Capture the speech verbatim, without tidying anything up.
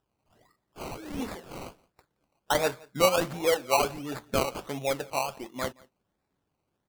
I have no idea why he was dumped from one department. My